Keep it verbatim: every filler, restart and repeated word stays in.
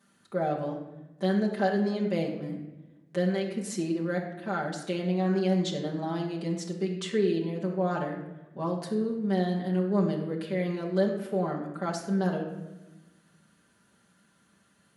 gravel, then the cut in the embankment. Then they could see the wrecked car standing on the engine and lying against a big tree near the water, while two men and a woman were carrying a limp form across the meadow.